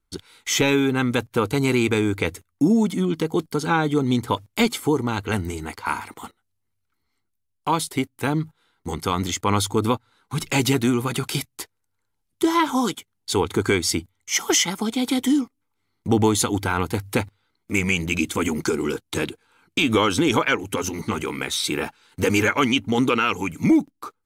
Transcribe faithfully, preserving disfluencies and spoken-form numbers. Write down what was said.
Se ő nem vette a tenyerébe őket, úgy ültek ott az ágyon, mintha egyformák lennének hárman. Azt hittem, mondta Andris panaszkodva, hogy egyedül vagyok itt. Dehogy, szólt Kökölyszi, sose vagy egyedül. Bobolysza utána tette. Mi mindig itt vagyunk körülötted. Igaz, néha elutazunk nagyon messzire, de mire annyit mondanál, hogy mukk,